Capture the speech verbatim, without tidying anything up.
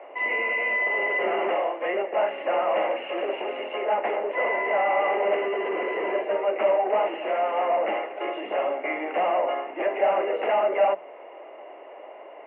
没有发烧，是不是其他不重要？现在什么都忘掉，即使像羽毛，越飘越逍遥。